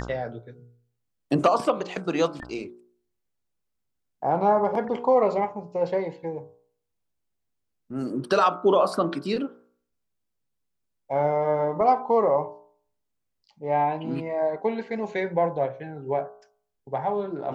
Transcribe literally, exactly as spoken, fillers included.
تساعد وكده. انت اصلا بتحب رياضة ايه؟ انا بحب الكوره زي ما انت شايف كده. مم، بتلعب كورة اصلا كتير؟ أه بلعب كوره اه مم. يعني آه، كل فين وفين برضه عشان الوقت، وبحاول